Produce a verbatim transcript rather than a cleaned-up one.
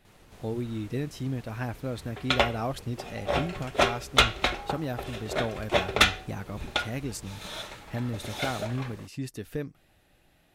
Og i denne time, der har jeg fornøjelsen at give dig et afsnit af Bilpodcasten, som i aften består af Jakob Terkelsen. Han står klar nu med de sidste fem